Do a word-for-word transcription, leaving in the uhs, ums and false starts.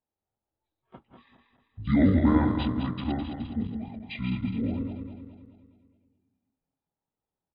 The old man was returned to the boy.